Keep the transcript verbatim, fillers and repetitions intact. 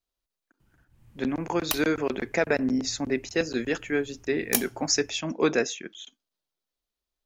De nombreuses œuvres de Cabanilles sont des pièces de virtuosité et de conception audacieuse.